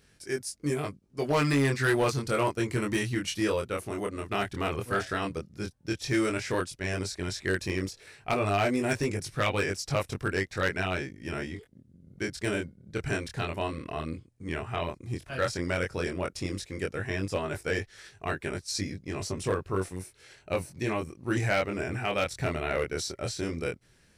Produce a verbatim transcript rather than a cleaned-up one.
it's, you know, the one knee injury wasn't, I don't think, going to be a huge deal. It definitely wouldn't have knocked him out of the first right. round, but the the two in a short span is going to scare teams. I don't know. I mean, I think it's probably, it's tough to predict right now. You know, you it's going to depend kind of on, on, you know, how he's progressing medically and what teams can get their hands on if they aren't going to see, you know, some sort of proof of, of you know, rehab and, and how that's coming. I would assume that